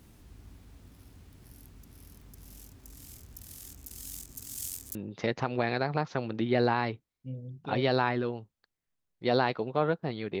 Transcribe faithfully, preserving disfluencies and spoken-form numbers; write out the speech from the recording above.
Mình sẽ tham quan ở Đắk Lắk xong mình đi Gia Lai. Ừ, Ở Gia Lai luôn. Gia Lai cũng có rất là nhiều điểm